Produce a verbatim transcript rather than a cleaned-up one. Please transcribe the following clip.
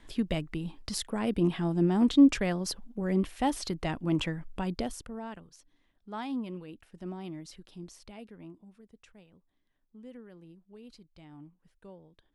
Hugh Begbie, describing how the mountain trails were infested that winter by desperados, lying in wait for the miners who came staggering over the trail, literally weighted down with gold.